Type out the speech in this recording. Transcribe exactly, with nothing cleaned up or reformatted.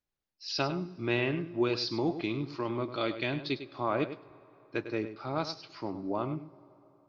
Some men were smoking from a gigantic pipe that they passed from one